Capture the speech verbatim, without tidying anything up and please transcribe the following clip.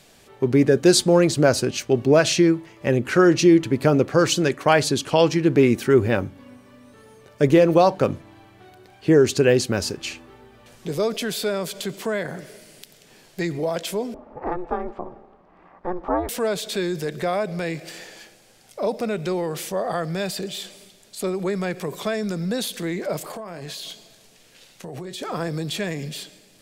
will be that this morning's message will bless you and encourage you to become the person that Christ has called you to be through Him. Again, welcome. Here's today's message. Devote yourselves to prayer. Be watchful and thankful. And pray for us too, that God may open a door for our message so that we may proclaim the mystery of Christ, for which I am in chains.